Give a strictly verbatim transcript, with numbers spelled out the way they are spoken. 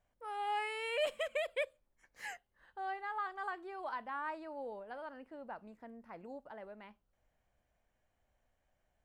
เฮ้ยเฮ้ยน่ารักน่ารักอยู่อ่ะได้อยู่แล้วตอนนั้นคือแบบมีคนถ่ายรูปอะไรไว้ไหม